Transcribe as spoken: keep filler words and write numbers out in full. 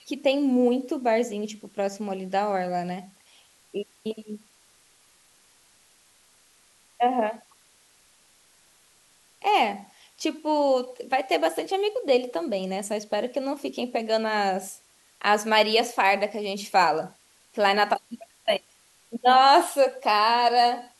que tem muito barzinho, tipo, próximo ali da orla, né? E, e- aham. É, tipo, vai ter bastante amigo dele também, né? Só espero que não fiquem pegando as, as Marias Farda que a gente fala. Que lá em Natal tem bastante. Nossa, cara.